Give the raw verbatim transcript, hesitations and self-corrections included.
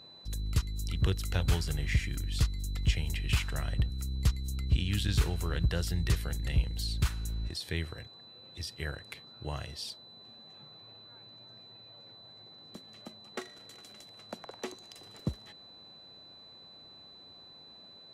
He puts pebbles in his shoes to change his stride. He uses over a dozen different names. His favorite is Eric Wise.